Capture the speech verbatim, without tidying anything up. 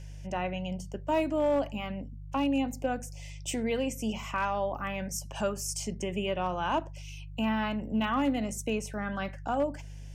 diving into the Bible and finance books to really see how I am supposed to divvy it all up. And now I'm in a space where I'm like, oh,